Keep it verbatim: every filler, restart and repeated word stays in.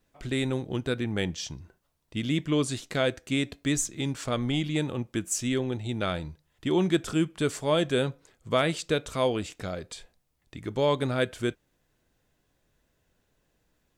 Ablehnung unter den Menschen. Die Lieblosigkeit geht bis in Familien und Beziehungen hinein. Die ungetrübte Freude weicht der Traurigkeit. Die Geborgenheit wird